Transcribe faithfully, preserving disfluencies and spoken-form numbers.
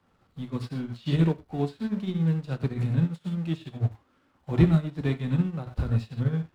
이것을 지혜롭고 슬기 있는 자들에게는 숨기시고 어린아이들에게는 나타내심을